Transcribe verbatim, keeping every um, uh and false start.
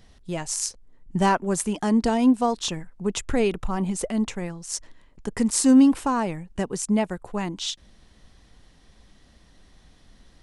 Yes, that was the undying vulture which preyed upon his entrails, the consuming fire that was never quenched.